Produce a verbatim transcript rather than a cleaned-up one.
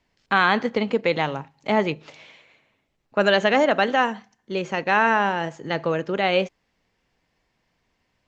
Ah, antes tenés que pelarla. Es así. Cuando la sacás de la palta, le sacás la cobertura esa